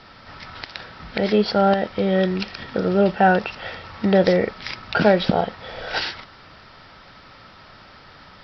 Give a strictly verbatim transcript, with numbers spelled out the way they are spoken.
I D slot, and a little pouch, another card slot.